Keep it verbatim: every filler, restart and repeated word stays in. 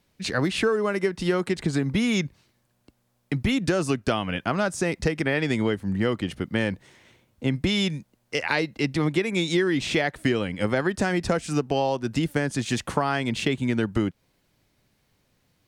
are we sure we want to give it to Jokic? Because Embiid, Embiid does look dominant. I'm not saying taking anything away from Jokic, but man, Embiid, I, it, I'm getting an eerie Shaq feeling of every time he touches the ball, the defense is just crying and shaking in their boots.